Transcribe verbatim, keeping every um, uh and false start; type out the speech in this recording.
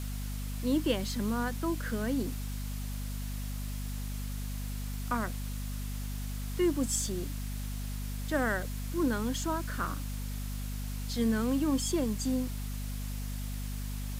你点什么都可以。二，对不起，这儿不能刷卡，只能用现金。